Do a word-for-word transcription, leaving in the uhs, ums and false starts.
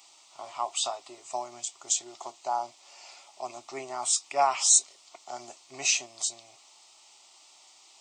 and outside the environment, because it will cut down on the greenhouse gas and emissions and